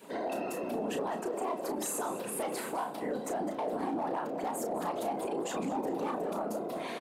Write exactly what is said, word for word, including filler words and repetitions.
Bonjour à toutes et à tous. Cette fois, l'automne est vraiment là. Place aux raquettes et au changement de garde-robe.